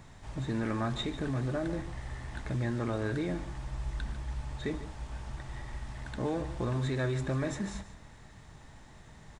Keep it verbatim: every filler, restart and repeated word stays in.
haciéndolo más chico, más grande, cambiándolo de día, ¿sí? O podemos ir a vista meses